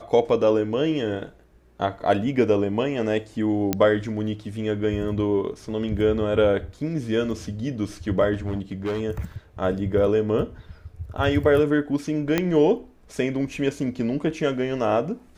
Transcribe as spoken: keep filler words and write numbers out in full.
Copa da Alemanha, a, a Liga da Alemanha, né, que o Bayern de Munique vinha ganhando, se não me engano, era quinze anos seguidos que o Bayern de Munique ganha a Liga Alemã. Aí o Bayer Leverkusen ganhou, sendo um time assim que nunca tinha ganho nada,